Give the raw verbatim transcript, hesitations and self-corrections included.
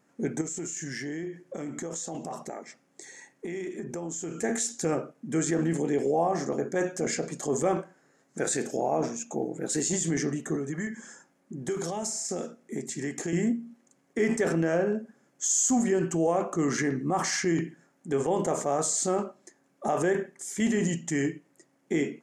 de ce sujet, un cœur sans partage. Et dans ce texte, deuxième livre des rois, je le répète, chapitre vingt, verset trois jusqu'au verset six, mais je lis que le début, « De grâce est-il écrit, Éternel, souviens-toi que j'ai marché devant ta face avec fidélité et